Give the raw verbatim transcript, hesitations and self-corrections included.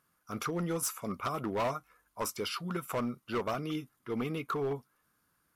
Antonius von Padua aus der Schule von Giovanni Domenico